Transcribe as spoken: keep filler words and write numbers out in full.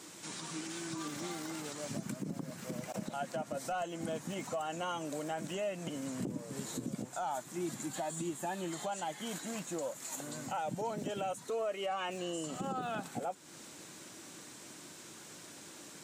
Tafadhali mmefika wanangu, nambieni. Ah, fiti kabisa. Yani nilikuwa na kitu hicho. Ah, bonge la story yani. Ah. Alafu